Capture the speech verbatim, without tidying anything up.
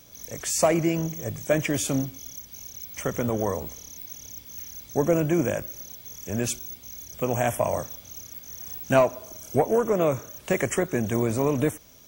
exciting, adventuresome trip in the world. We're going to do that in this little half hour. Now, what we're going to take a trip into is a little different.